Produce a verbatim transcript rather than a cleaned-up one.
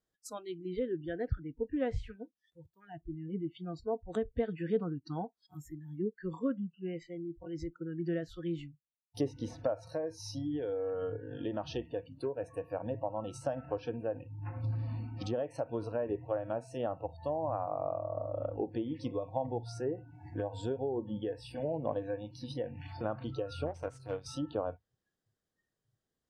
sans négliger le bien-être des populations. Pourtant, la pénurie de financement pourrait perdurer dans le temps, un scénario que redoute le F M I pour les économies de la sous-région. Qu'est-ce qui se passerait si euh, les marchés de capitaux restaient fermés pendant les cinq prochaines années ? Je dirais que ça poserait des problèmes assez importants à, aux pays qui doivent rembourser leurs euro-obligations dans les années qui viennent. L'implication, ça serait aussi qu'il y aurait